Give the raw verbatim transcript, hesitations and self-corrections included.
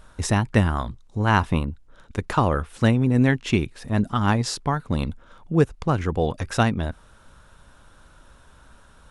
They sat down, laughing, the color flaming in their cheeks and eyes sparkling with pleasurable excitement.